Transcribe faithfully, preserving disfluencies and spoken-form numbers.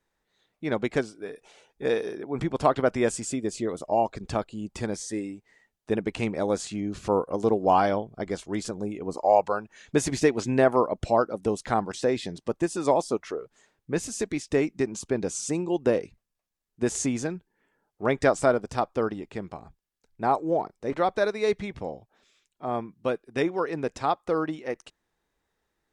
You know, because uh, when people talked about the S E C this year, it was all Kentucky, Tennessee. Then it became L S U for a little while. I guess recently it was Auburn. Mississippi State was never a part of those conversations. But this is also true. Mississippi State didn't spend a single day this season ranked outside of the top thirty at KenPom. Not one. They dropped out of the A P poll. Um, but they were in the top thirty at